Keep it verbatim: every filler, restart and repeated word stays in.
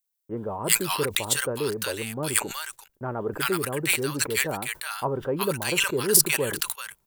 எங்க ஆபீசரை பார்த்தாலே பயமா இருக்கும். நான் அவர்கிட்ட ஏதாவது கேள்வி கேட்டா அவர் கையில மரஸ்கேலை எடுத்துக்குவாரு.